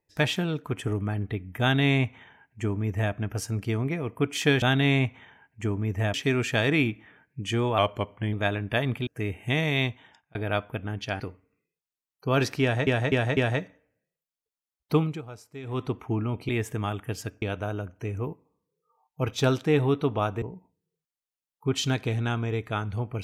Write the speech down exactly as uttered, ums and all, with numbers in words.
Special, कुछ romantic गाने जो उम्मीद है आपने पसंद किए होंगे, और कुछ गाने जो उम्मीद है शेर व शायरी जो आप अपने वैलेंटाइन के लिए हैं अगर आप करना चाहें तो। तो अर्ज किया है क्या है क्या है क्या है तुम जो हंसते हो तो फूलों के लिए इस्तेमाल कर सकते, अदा लगते हो और चलते हो तो बादे हो, कुछ ना कहना मेरे कांधों पर